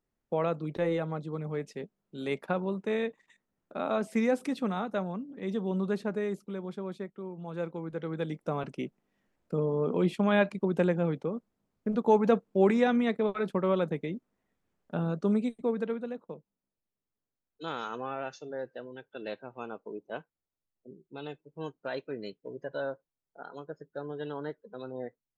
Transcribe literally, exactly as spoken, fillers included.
পড়া দুইটাই আমার জীবনে হয়েছে। লেখা বলতে সিরিয়াস কিছু না তেমন, এই যে বন্ধুদের সাথে স্কুলে বসে বসে একটু মজার কবিতা টবিতা লিখতাম আর কি। তো ওই সময় আর কি কবিতা লেখা হইতো, কিন্তু কবিতা পড়ি আমি একেবারে ছোটবেলা থেকেই। আহ, তুমি কি কবিতা টবিতা লেখো? না, আমার আসলে তেমন একটা লেখা হয় না কবিতা। উম, মানে কখনো ট্রাই করি নাই কবিতাটা। আহ, আমার কাছে কেমন যেন অনেক, মানে